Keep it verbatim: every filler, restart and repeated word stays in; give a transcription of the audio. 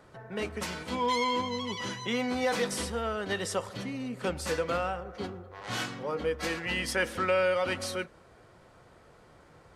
Mais que du coup, il n'y a personne, elle est sortie, comme c'est dommage. Remettez-lui ses fleurs avec ce...